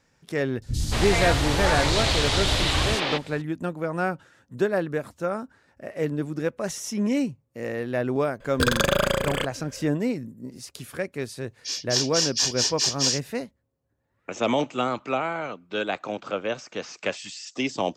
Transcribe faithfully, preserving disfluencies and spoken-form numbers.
qu'elle désavouerait la loi, qu'elle refuserait. Donc, la lieutenant-gouverneure de l'Alberta, elle ne voudrait pas signer euh, la loi, comme donc la sanctionner, ce qui ferait que ce, la loi ne pourrait pas prendre effet. Ça montre l'ampleur de la controverse qu'a, qu'a suscité son